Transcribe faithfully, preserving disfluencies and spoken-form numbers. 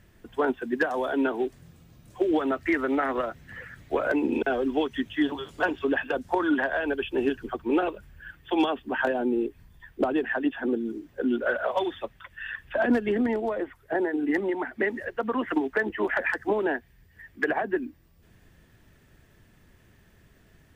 التوانسه بدعوى انه هو نقيض النهضه وان الفوت يتير وانسوا الاحزاب كلها انا باش نهيكم حكم النهضه، ثم اصبح يعني بعدين حليفهم الاوسط. فانا اللي يهمني هو انا اللي يهمني دبر روسهم وكان حكمونا بالعدل